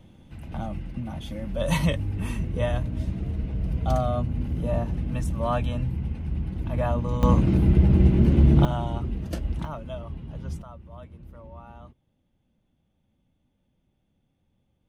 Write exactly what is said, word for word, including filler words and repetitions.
Um, I'm not sure, but yeah. Um, yeah, missed vlogging. I got a little, uh, I don't know. I just stopped vlogging for a while.